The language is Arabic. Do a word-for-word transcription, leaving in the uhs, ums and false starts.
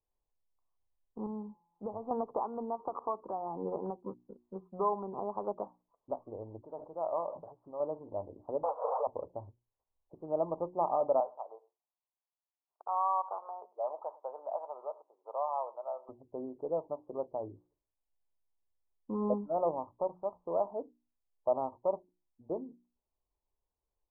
مم. بحيث انك تأمن نفسك فترة، يعني لانك م- مش ضامن اي حاجة تحصل. لا لان كده كده اه بحس ان هو لازم يعني الحاجات دي تطلع في وقتها، بحيث ان لما تطلع اقدر اعيش عليها. اه فهمك. يعني ممكن استغل اغلب الوقت في الزراعه وان انا انزل الحته دي كده في نفس الوقت اعيش. بس امم. انا لو هختار شخص واحد فانا هختار بنت